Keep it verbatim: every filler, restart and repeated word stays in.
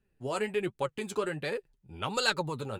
వారంటీని పట్టించుకోరంటే నమ్మలేకపోతున్నాను.